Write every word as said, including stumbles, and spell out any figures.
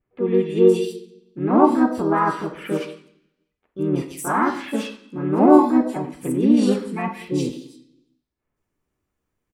у людей много плакавших и не спавших много тоскливых ночей.